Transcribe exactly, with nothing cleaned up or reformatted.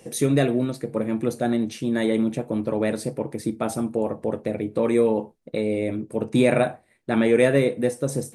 excepción de algunos que, por ejemplo, están en China y hay mucha controversia porque sí pasan por, por territorio, eh, por tierra. La mayoría de, de estas